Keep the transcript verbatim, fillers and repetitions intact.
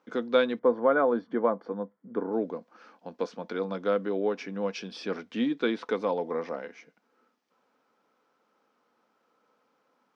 никогда не позволял издеваться над другом. Он посмотрел на Габи очень-очень сердито и сказал угрожающе: